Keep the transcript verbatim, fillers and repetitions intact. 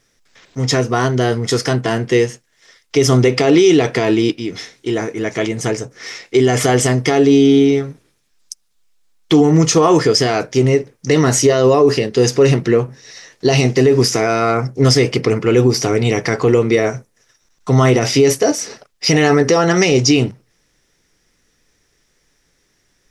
muchas bandas, muchos cantantes que son de Cali y la Cali y, y la, y la Cali en salsa. Y la salsa en Cali tuvo mucho auge, o sea, tiene demasiado auge. Entonces, por ejemplo, la gente le gusta, no sé, que por ejemplo le gusta venir acá a Colombia como a ir a fiestas. Generalmente van a Medellín.